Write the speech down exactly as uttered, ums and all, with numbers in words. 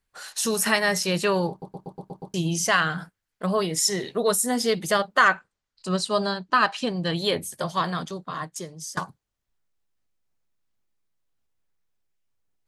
蔬菜那些就洗一下，然后也是，如果是那些比较大，怎么说呢，大片的叶子的话，那我就把它减少。